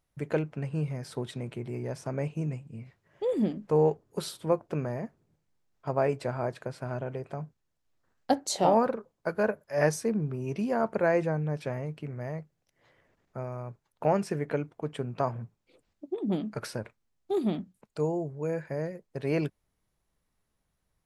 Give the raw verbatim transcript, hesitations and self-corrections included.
विकल्प नहीं है सोचने के लिए या समय ही नहीं है, हम्म। तो उस वक्त मैं हवाई जहाज का सहारा लेता हूँ। अच्छा। और अगर ऐसे मेरी आप राय जानना चाहें कि मैं अ, कौन से विकल्प को चुनता हूँ हम्म। अक्सर, हम्म। तो वह है रेल।